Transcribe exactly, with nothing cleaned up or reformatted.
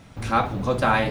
ครับผมเข้าใจ